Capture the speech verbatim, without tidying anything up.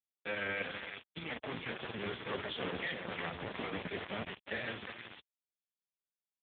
Ilyen koncepciózus professzorok elkarják tulajdonképpen, ez